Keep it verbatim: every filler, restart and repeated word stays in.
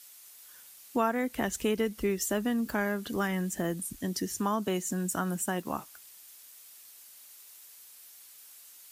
Water cascaded through seven carved lions' heads into small basins on the sidewalk.